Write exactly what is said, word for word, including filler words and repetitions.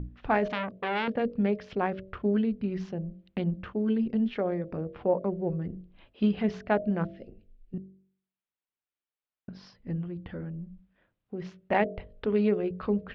finds all that makes life truly decent and truly enjoyable for a woman, he has got nothing in return. With that dreary conclusion,